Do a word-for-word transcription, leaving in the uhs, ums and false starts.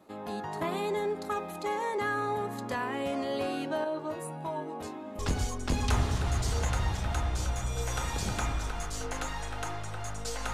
Die Tränen tropften auf dein Leberwurstbrot.